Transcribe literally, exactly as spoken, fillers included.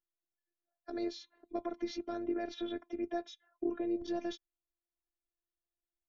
A més, va participar en diverses activitats organitzades